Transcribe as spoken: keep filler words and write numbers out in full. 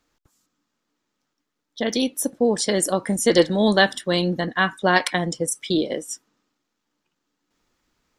Jadid supporters are considered more left-wing than Aflaq and his peers.